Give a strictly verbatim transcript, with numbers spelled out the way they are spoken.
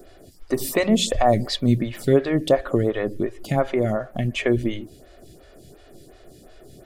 The finished eggs may be further decorated with caviar, anchovy,